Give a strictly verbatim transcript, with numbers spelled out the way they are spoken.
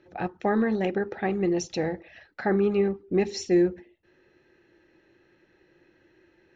a former Labour Prime Minister, Karmenu Mifsud,